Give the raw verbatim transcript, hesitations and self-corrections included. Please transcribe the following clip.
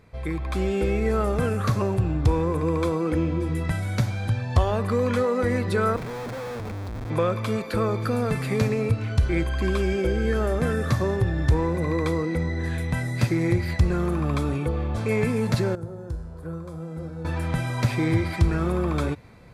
এতিয়াৰ সম্বল আগলৈ যাব বাকী থকাখিনি এতিয়াৰ সম্বল শেষ নাই এই যাত্ৰা শেষ নাই